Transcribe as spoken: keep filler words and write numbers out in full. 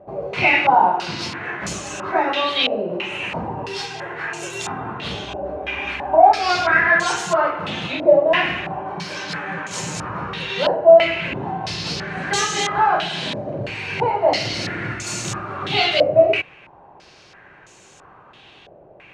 Tampa, scrambled eggs. Hold on, right on left foot. You feel that? Left foot. Stop it up. Pivot. Pivot, baby.